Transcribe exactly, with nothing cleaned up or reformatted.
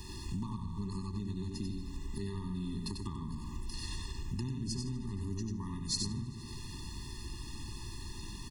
بعض الأراضين التي يعني تدفعنا. ده بسبب الهجوم على الإسلام